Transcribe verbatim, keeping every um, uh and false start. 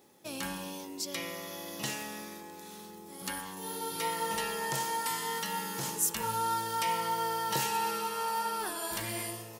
Angel.